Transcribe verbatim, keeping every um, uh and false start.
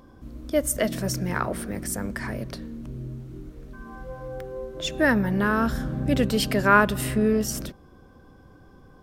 Jetzt etwas mehr Aufmerksamkeit. Spür einmal nach, wie du dich gerade fühlst.